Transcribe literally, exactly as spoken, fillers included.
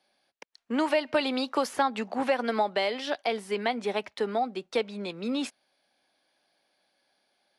Nouvelle polémique au sein du gouvernement belge. Elles émanent directement des cabinets ministériels.